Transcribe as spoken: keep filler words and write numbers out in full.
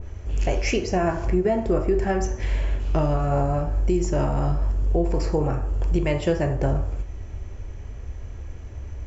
like trips ah, we went to a few times uh this uh old folks home ah, dementia centre.